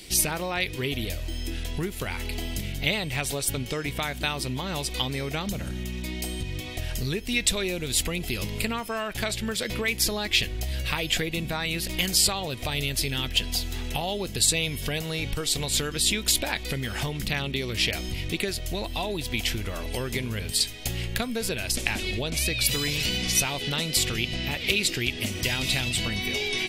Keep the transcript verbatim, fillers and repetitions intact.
satellite radio, roof rack, and has less than thirty-five thousand miles on the odometer. Lithia Toyota of Springfield can offer our customers a great selection, high trade-in values, and solid financing options, all with the same friendly, personal service you expect from your hometown dealership, because we'll always be true to our Oregon roots. Come visit us at one sixty-three South ninth Street at A Street in downtown Springfield.